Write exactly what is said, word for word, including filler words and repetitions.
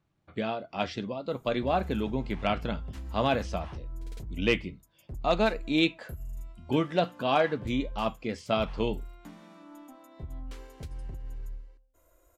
प्यार, आशीर्वाद और परिवार के लोगों की प्रार्थना हमारे साथ है। लेकिन अगर एक गुड लक कार्ड भी आपके साथ हो